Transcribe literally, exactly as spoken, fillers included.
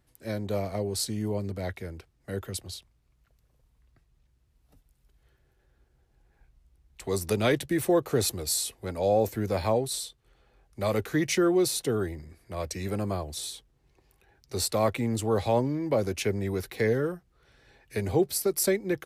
and uh, I will see you on the back end. Merry Christmas. 'Twas the night before Christmas, when all through the house not a creature was stirring, not even a mouse. The stockings were hung by the chimney with care, in hopes that Saint Nicholas